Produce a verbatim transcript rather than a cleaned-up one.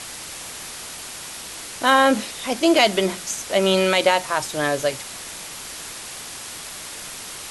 Um, I think I'd been, I mean, my dad passed when I was like